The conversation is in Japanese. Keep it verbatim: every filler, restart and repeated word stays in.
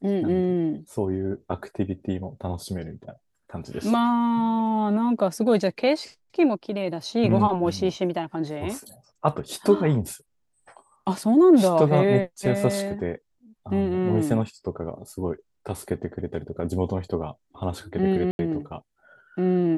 うんうん。そういうアクティビティも楽しめるみたいな感じでした。まあ、なんかすごい、じゃあ景色も綺麗だし、ご飯うんうん。も美味しいし、みたいな感じ？そうですね。あと人がいいんですよ。あ、そうなんだ。人がめっへちゃ優しくえ。て、あうの、お店のん人とかがすごい助けてくれたりとか、地元の人が話しかけてくれたうん。りとか、うん。